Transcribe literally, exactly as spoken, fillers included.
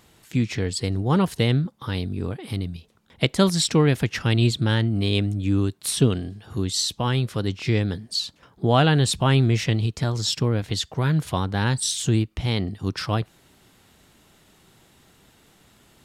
futures. In one of them, I am your enemy. It tells the story of a Chinese man named Yu Tsun who is spying for the Germans. While on a spying mission, he tells the story of his grandfather, Sui Pen, who tried